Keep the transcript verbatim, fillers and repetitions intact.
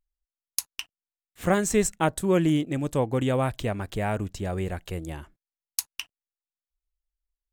Francis Atwoli nĩ mũtongoria wa kĩama kĩa aruti a wĩra Kenya.